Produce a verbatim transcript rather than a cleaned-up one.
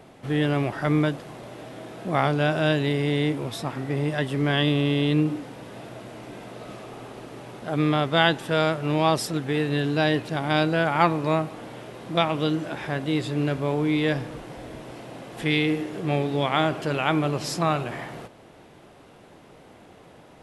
نبينا محمد وعلى آله وصحبه أجمعين. أما بعد، فنواصل بإذن الله تعالى عرض بعض الأحاديث النبوية في موضوعات العمل الصالح.